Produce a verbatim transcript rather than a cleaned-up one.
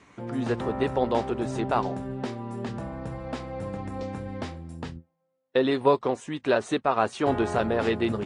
plus être dépendante de ses parents. Elle évoque ensuite la séparation de sa mère et d'Henry.